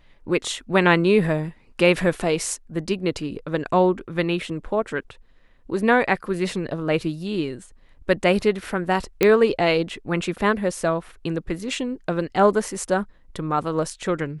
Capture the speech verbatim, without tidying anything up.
which, when I knew her, gave her face the dignity of an old Venetian portrait, was no acquisition of later years, but dated from that early age when she found herself in the position of an elder sister to motherless children.